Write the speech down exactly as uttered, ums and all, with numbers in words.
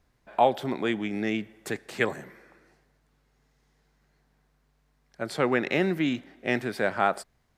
Ultimately, we need to kill him. And so when envy enters our hearts,